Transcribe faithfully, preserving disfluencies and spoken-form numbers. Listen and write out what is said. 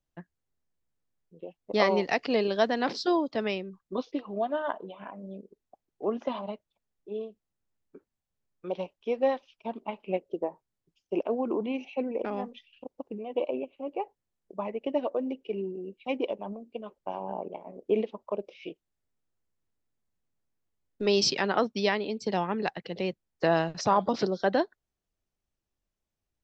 بس يعني اه الاكل الغدا نفسه تمام. بصي هو انا يعني قلت هركز ايه، مركزه في كام اكله كده. بس الاول قولي لي الحلو لان انا اه مش حاطه في دماغي اي حاجه، وبعد كده هقول لك الحادي انا ممكن ابقى يعني ايه اللي فكرت فيه. ماشي، انا قصدي يعني انت لو عامله اكلات آه، مم. صعبه في الغدا،